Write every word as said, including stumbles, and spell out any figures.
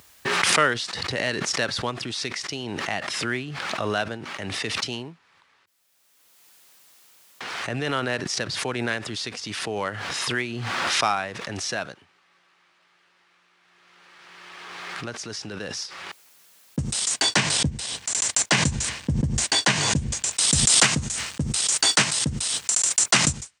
First, to edit steps one through sixteen at three, eleven, and fifteen. And then on edit steps forty-nine through sixty-four, three, five, and seven. Let's listen to this.